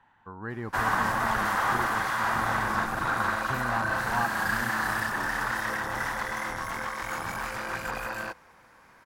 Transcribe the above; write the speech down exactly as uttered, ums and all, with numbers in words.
For radio personnel and came on the block.